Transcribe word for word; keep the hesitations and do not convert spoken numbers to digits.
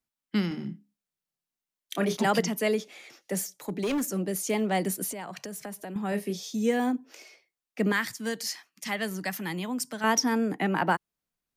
Mhm. Und ich glaube Okay. tatsächlich, das Problem ist so ein bisschen, weil das ist ja auch das, was dann häufig hier gemacht wird, teilweise sogar von Ernährungsberatern, ähm, aber